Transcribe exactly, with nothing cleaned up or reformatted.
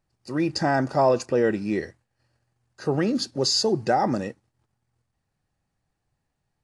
three-time College Player of the Year. Kareem was so dominant